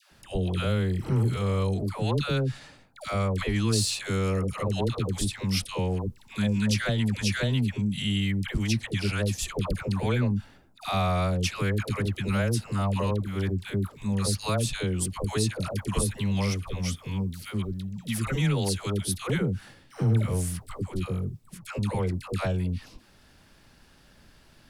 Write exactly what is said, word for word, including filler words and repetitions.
пол, да, и, э, у кого-то э, появилась э, работа, допустим, что начальник, начальник и привычка держать все под контролем, а человек, который тебе нравится, наоборот, говорит, ну, расслабься, успокойся, а ты просто не можешь, потому что, ну, ты деформировался в эту историю, в какой-то в контроль тотальный.